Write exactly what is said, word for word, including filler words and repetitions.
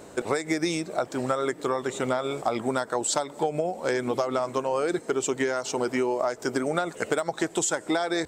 requerir al Tribunal Electoral Regional alguna causal como eh, notable abandono de deberes, pero eso queda sometido a este tribunal. Esperamos que esto se aclare